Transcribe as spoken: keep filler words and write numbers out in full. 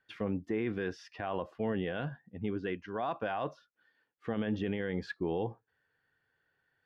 from Davis, California, and he was a dropout from engineering school.